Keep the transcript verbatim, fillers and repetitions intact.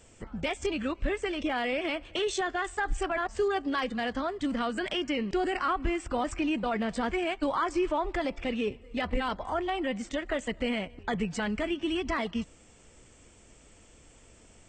Destiny group फिर से लेके आ रहे हैं एशिया का सबसे बड़ा सूरत नाइट मैराथन दो हज़ार अठारह। तो अगर आप भी इस कॉज के लिए दौड़ना चाहते हैं तो आज ही फॉर्म कलेक्ट करिए या फिर आप ऑनलाइन रजिस्टर कर सकते हैं। अधिक जानकारी के लिए डायल की